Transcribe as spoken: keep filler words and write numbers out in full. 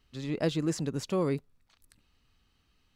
as you, as you listen to the story,